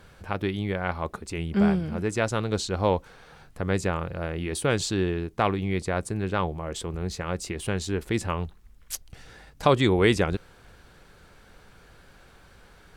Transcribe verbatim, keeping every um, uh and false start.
他对音乐爱好可见一斑、嗯、再加上那个时候坦白讲、呃、也算是大陆音乐家真的让我们耳熟能详，而且算是非常套句我也讲